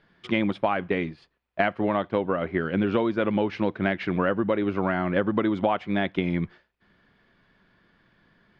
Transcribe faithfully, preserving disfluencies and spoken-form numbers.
game was five days after one October out here. And there's always that emotional connection where everybody was around, everybody was watching that game.